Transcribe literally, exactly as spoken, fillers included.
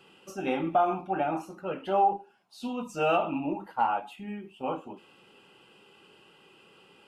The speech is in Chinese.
斯联邦布良斯克州苏泽姆卡区所属。